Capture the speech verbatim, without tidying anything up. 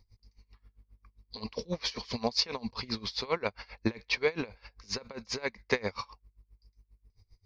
On trouve sur son ancienne emprise au sol l'actuelle Szabadság tér.